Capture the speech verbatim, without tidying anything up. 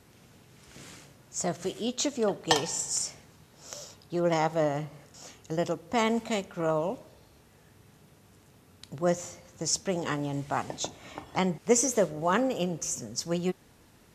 So for each of your guests, you'll have a, a little pancake roll with the spring onion bunch. And this is the one instance where you